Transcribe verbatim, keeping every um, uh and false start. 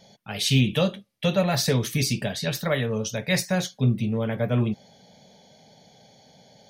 Així i tot, totes les seus físiques i els treballadors d'aquestes continuen a Catalunya.